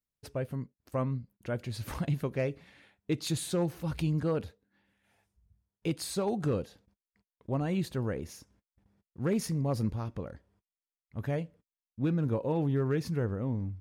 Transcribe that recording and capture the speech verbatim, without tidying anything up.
by from from Drive to Survive. Okay, it's just so fucking good. It's so good. When I used to race, racing wasn't popular. Okay, women go, "Oh, you're a racing driver." Oh,